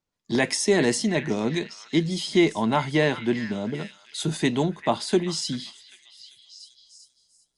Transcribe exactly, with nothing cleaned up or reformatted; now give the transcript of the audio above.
L'accès à la synagogue, édifiée en arrière de l'immeuble, se fait donc par celui-ci.